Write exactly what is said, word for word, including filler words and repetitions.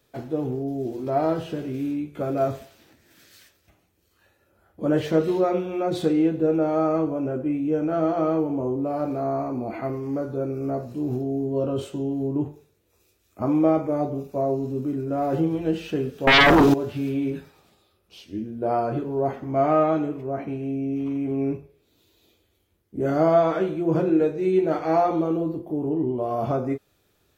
وحده لا شريك له ونشهد أن سيدنا ونبينا ومولانا محمدا عبده ورسوله أما بعد فأعوذ بالله من الشيطان الرجيم بسم الله الرحمن الرحيم يا أيها الذين آمنوا اذكروا الله ذكرا